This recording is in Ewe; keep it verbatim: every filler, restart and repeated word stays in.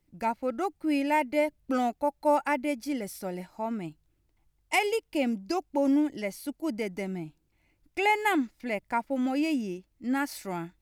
Gaƒoɖokui la ɖe kplɔ kɔkɔ aɖe dzi le sɔlexɔme. Elikemdokponu le sukudede me. Klenam ƒle kaƒomɔ yeye na srɔ̃a.